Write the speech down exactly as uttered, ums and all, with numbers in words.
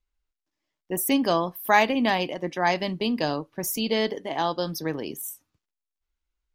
The single "Friday Night at the Drive-In Bingo" preceded the album's release.